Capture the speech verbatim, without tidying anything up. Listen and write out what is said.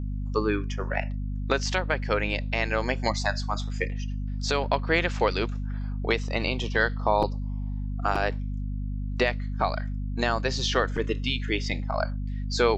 blue to red. Let's start by coding it, and it'll make more sense once we're finished. So I'll create a for loop with an integer called uh, dec color. Now this is short for the decreasing color. So